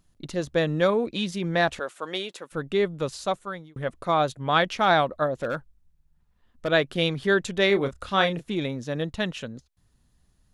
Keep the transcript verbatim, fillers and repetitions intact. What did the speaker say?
It has been no easy matter for me to forgive the suffering you have caused my child, Arthur, but I came here today with kind feelings and intentions.